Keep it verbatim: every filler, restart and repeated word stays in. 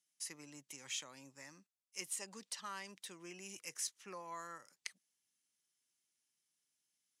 possibility of showing them. It's a good time to really explore